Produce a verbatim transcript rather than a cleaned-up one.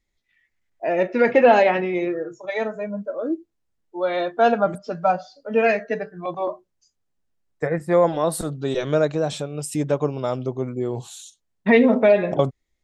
آه، بتبقى كده يعني صغيرة زي ما انت قلت، وفعلا ما بتشبعش. قولي رأيك كده في الموضوع. تحس هو مقصد يعملها كده عشان الناس تيجي تاكل من عنده كل يوم. ايوه فعلا. او